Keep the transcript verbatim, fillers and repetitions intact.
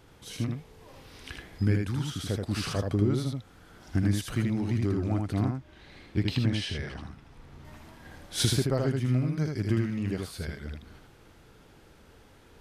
Mais doux sous sa couche râpeuse, un esprit nourri de lointain et qui m'est cher. Se séparer du monde et de l'universel.